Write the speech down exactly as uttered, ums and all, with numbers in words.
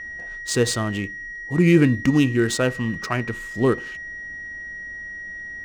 says Sanji. What are you even doing here aside from trying to flirt?